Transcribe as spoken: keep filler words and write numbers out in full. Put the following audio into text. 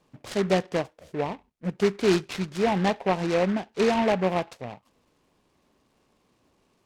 prédateurs-proies ont été étudiés en aquarium et en laboratoire.